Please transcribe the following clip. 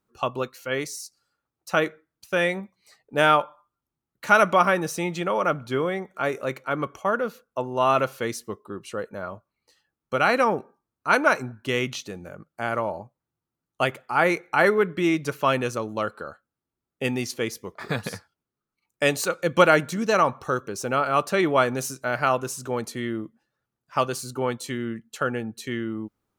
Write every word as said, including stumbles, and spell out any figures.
public face type thing. Now, kind of behind the scenes, you know what I'm doing? I like I'm a part of a lot of Facebook groups right now, but I don't I'm not engaged in them at all. Like I I would be defined as a lurker in these Facebook groups. And so, but I do that on purpose, and I'll tell you why. And this is how this is going to, how this is going to turn into